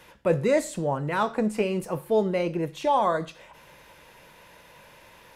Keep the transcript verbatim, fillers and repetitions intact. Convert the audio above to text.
But this one now contains a full negative charge,